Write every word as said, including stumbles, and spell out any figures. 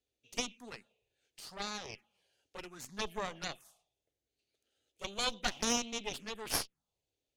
deeply, tried, but it was never enough. The love behind me was never